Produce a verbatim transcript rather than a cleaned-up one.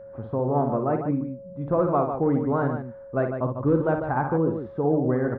for so long. But like we, you talked about Corey Glenn, like a good left tackle is so rare to